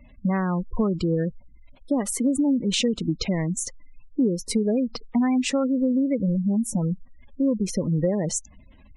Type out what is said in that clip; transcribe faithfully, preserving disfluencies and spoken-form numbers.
Now, poor dear, yes, his name is sure to be Terence. He is too late, and I am sure he will leave it in the hansom. He will be so embarrassed.